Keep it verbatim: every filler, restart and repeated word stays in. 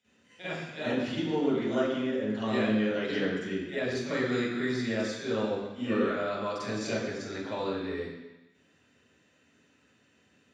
And people would be liking it and commenting yeah. it, I guarantee. Yeah, just play a really crazy ass fill yeah. for uh, about ten seconds and then call it a day.